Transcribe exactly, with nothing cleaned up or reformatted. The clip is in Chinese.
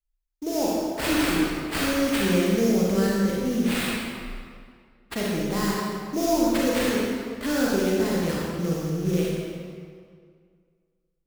末是指枝节末端的意思。在古代，末这个字特别代表农业。